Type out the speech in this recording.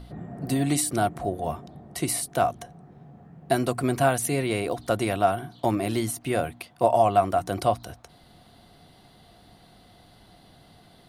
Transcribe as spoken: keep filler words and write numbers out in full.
Du lyssnar på Tystad. En dokumentärserie i åtta delar om Elise Björk och Arlanda-attentatet.